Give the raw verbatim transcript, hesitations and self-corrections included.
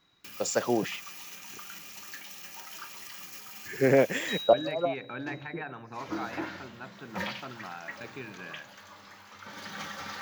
فسخوش. اقول لك ايه اقول لك حاجه، انا متوقع يحصل نفس اللي حصل مع فاكر